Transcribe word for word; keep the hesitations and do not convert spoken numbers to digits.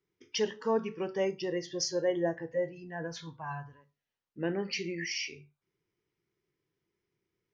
Cercò di proteggere sua sorella Caterina da suo padre, ma non ci riuscì.